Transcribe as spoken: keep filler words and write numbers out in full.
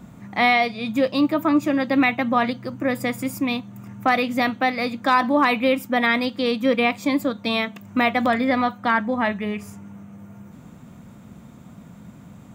जो इनका फंक्शन होता है मेटाबॉलिक प्रोसेसेस में। फॉर एग्जांपल कार्बोहाइड्रेट्स बनाने के जो रिएक्शंस होते हैं, मेटाबॉलिज्म ऑफ कार्बोहाइड्रेट्स।